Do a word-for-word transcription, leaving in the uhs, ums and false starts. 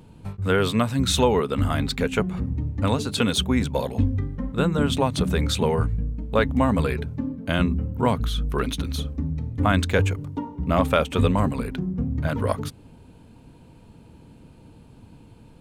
There's nothing slower than Heinz ketchup, unless it's in a squeeze bottle. Then there's lots of things slower, like marmalade and rocks, for instance. Heinz ketchup, now faster than marmalade and rocks.